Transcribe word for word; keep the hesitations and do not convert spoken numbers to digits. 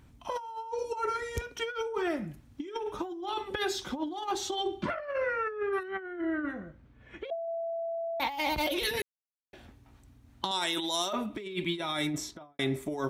Oh, what are you doing? You Columbus Colossal Brrr! I love Baby Einstein for